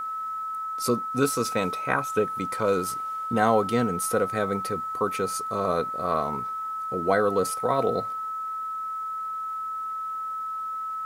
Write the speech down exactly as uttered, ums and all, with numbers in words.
So this is fantastic because now again, instead of having to purchase a, um, a wireless throttle,